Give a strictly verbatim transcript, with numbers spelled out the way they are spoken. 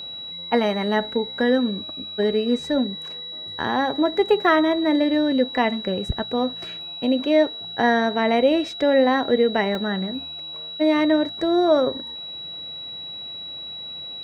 അല്ലേ, നല്ല പൂക്കളും ബെറീസും മൊത്തത്തിൽ കാണാൻ നല്ലൊരു ലുക്കാണ് ഗൈസ്. അപ്പോൾ എനിക്ക് വളരെ ഇഷ്ടമുള്ള ഒരു ബയോമാണ്. അപ്പോൾ ഞാൻ ഓർത്തു